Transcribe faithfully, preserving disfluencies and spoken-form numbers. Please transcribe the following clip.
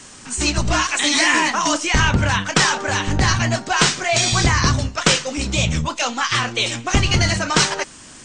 Sino ba kasi yan? Ako si Abra, Kadabra. Handa ka na ba, pre? Wala akong pake kung hindi, huwag kang maarte. Makinig ka na lang sa mga